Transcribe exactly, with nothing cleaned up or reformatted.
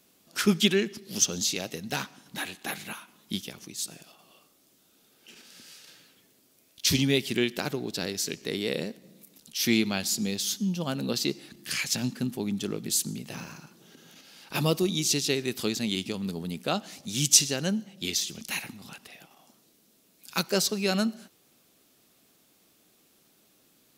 그 길을 우선시해야 된다. 나를 따르라 얘기하고 있어요. 주님의 길을 따르고자 했을 때에 주의 말씀에 순종하는 것이 가장 큰 복인 줄로 믿습니다. 아마도 이 제자에 대해 더 이상 얘기 없는 거 보니까 이 제자는 예수님을 따른 것 같아요. 아까 서기관은